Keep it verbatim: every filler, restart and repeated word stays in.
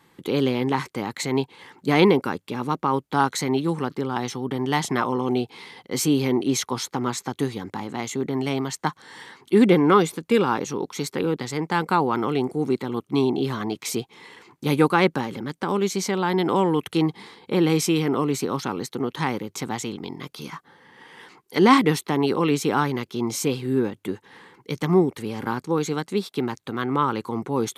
eleen lähteäkseni ja ennen kaikkea vapauttaakseni juhlatilaisuuden läsnäoloni siihen iskostamasta tyhjänpäiväisyyden leimasta, yhden noista tilaisuuksista, joita sentään kauan olin kuvitellut niin ihaniksi, ja joka epäilemättä olisi sellainen ollutkin, ellei siihen olisi osallistunut häiritsevä silminnäkijä. Lähdöstäni olisi ainakin se hyöty, että muut vieraat voisivat vihkimättömän maalikon poiston